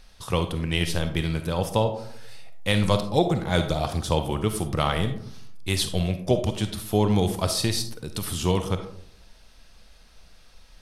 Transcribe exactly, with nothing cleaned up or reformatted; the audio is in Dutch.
grote meneer zijn binnen het elftal. En wat ook een uitdaging zal worden voor Bryan, is om een koppeltje te vormen of assist te verzorgen